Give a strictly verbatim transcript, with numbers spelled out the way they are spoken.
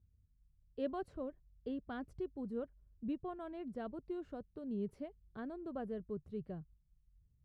এ বছর এই পাঁচটি পুজোর বিপণনের যাবতীয় স্বত্ব নিয়েছে আনন্দবাজার পত্রিকা।